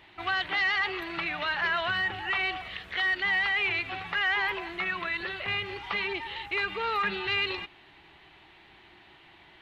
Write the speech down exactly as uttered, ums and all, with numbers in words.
واغني واوري خلايق فني والانس يقول لي